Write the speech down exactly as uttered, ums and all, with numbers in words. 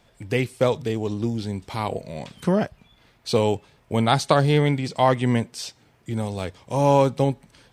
they felt they were losing power on. Correct. So when I start hearing these arguments, you know, like, oh, don't